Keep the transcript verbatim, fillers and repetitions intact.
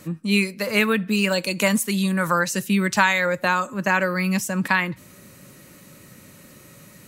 You, it would be like against the universe if you retire without without a ring of some kind.